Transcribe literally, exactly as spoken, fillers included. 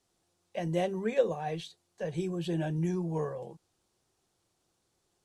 And then realized that he was in a new world.